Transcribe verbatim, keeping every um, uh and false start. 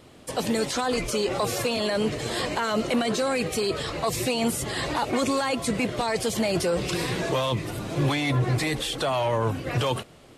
of neutrality of Finland, um, a majority of Finns uh, would like to be part of NATO? Well, we ditched our doctrine